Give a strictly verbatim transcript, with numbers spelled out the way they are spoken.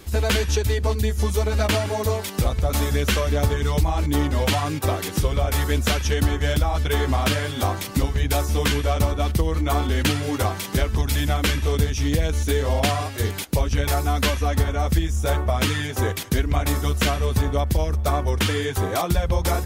Se la fece tipo un diffusore da popolo. Trattasi di storia dei romani novanta, che solo a ripensarci mi viene la tremarella. Novità assoluta, roda attorno alle mura e al coordinamento dei C S O A. E poi c'era una cosa che era fissa e palese, per marito Zaro sito a Porta Portese. All'epoca